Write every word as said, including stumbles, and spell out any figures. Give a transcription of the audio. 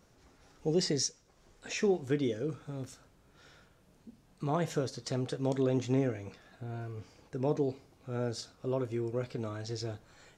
Well, this is a short video of my first attempt at model engineering. Um, the model, as a lot of you will recognise, is a